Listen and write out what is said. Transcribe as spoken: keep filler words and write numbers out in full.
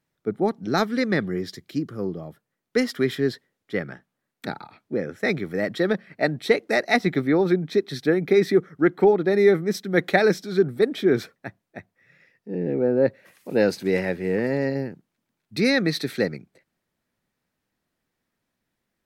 But what lovely memories to keep hold of. Best wishes, Gemma. Ah, well, thank you for that, Gemma, and check that attic of yours in Chichester in case you recorded any of Mister McAllister's adventures. uh, well, uh, what else do we have here? Uh, Dear Mister Fleming,